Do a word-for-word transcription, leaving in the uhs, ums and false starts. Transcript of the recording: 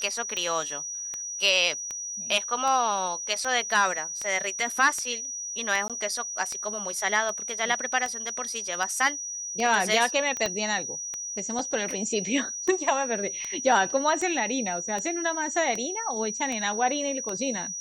queso criollo, que Sí. es como queso de cabra, se derrite fácil y no es un queso así como muy salado, porque ya la preparación de por sí lleva sal. Ya va, ya va Entonces, que me perdí en algo. Empecemos por el principio. Ya me perdí. Ya va, ¿cómo hacen la harina? O sea, ¿hacen una masa de harina o echan en agua harina y le cocinan?